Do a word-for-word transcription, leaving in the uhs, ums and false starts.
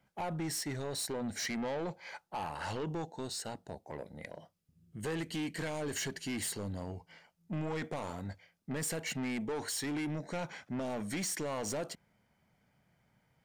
aby si ho slon všimol a hlboko sa poklonil. Veľký kráľ všetkých slonov, môj pán, mesačný boh Silimuka ma vyslal zať